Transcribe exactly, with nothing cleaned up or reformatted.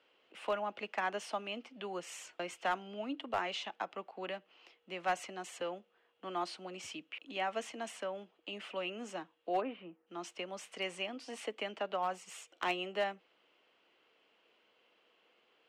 foram aplicadas somente duas. Está muito baixa a procura de vacinação no nosso município. E a vacinação influenza, hoje, nós temos trezentas e setenta doses ainda